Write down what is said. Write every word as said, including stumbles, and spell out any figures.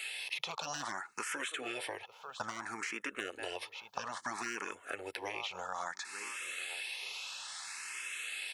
She took a lover, the first who offered, a man whom she did not love, out of bravado and with rage in her heart.